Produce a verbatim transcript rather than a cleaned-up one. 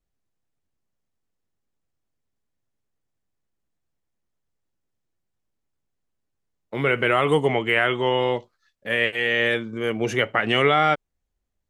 Hombre, pero algo como que algo eh, de música española.